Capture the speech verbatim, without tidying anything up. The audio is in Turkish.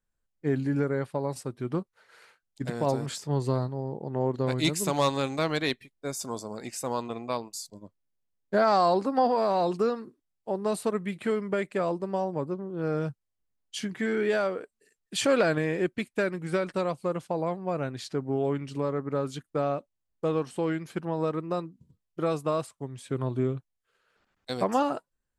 elli liraya falan satıyordu. Gidip Evet, evet. almıştım o zaman. O, onu orada Ha, ilk oynadım. zamanlarından beri Epic'tesin o zaman. İlk zamanlarında almışsın onu. Ya aldım ama aldım. Ondan sonra bir iki oyun belki aldım almadım. Ee, çünkü ya şöyle hani Epic'te hani güzel tarafları falan var. Hani işte bu oyunculara birazcık daha, daha doğrusu oyun firmalarından biraz daha az komisyon alıyor. Evet. Ama